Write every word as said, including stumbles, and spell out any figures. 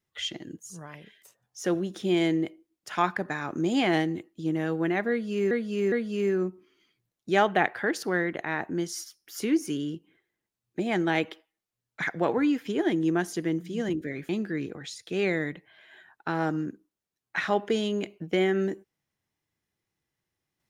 actions. Right. So we can talk about, man, you know, whenever you you you yelled that curse word at Miss Susie, man, like, h- what were you feeling? You must have been Mhm. feeling very angry or scared. Um, helping them